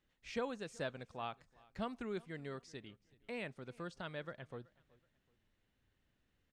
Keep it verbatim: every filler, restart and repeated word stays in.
Show is at seven o'clock. Come through if you're in New York City. And for the first time ever, and for